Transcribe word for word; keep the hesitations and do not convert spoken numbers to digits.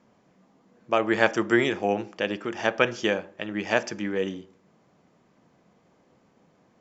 but we have to bring it home that it could happen here and we have to be ready